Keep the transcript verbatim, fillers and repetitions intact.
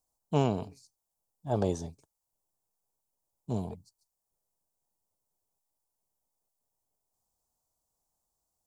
Mm, amazing. Mm,